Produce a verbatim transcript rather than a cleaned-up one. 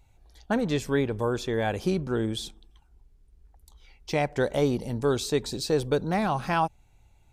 Let me just read a verse here out of Hebrews chapter eight and verse six. It says, "But now how